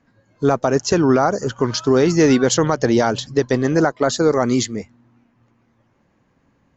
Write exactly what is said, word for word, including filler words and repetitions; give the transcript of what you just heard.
La paret cel·lular es construeix de diversos materials, depenent de la classe d'organisme.